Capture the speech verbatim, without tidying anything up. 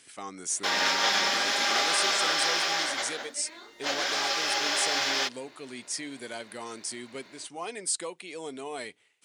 Found this thing. Ever since there's always been these exhibits and whatnot, there's been some here locally too that I've gone to. But this one in Skokie, Illinois,